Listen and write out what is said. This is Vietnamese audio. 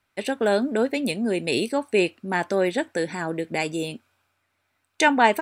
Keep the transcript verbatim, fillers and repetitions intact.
rất lớn đối với những người Mỹ gốc Việt mà tôi rất tự hào được đại diện. Trong bài